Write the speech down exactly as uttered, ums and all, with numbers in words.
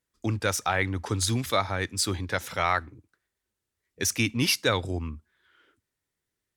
und das eigene Konsumverhalten zu hinterfragen. Es geht nicht darum,